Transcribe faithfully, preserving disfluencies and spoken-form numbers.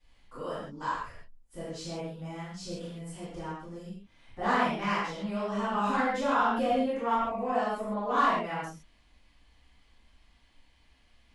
"Good luck," said the Shaggy Man, shaking his head doubtfully. "But I imagine you'll have a hard job getting a drop of oil from a live mouse."